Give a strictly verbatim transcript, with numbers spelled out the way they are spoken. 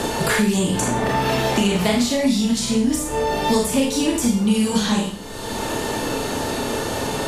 Create. The adventure you choose will take you to new heights.